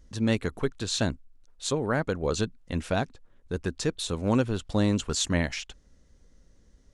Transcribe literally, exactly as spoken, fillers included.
to make a quick descent. So rapid was it, in fact, that the tips of one of his planes was smashed.